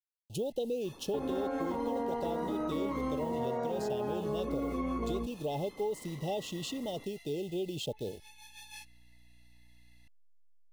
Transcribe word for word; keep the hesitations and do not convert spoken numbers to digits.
જો તમે ઈચ્છો તો કોઈપણ પ્રકારનું તેલ વિતરણ યંત્ર સામેલ ન કરો, જેથી ગ્રાહકો સીધા શીશીમાંથી તેલ રેડી શકે.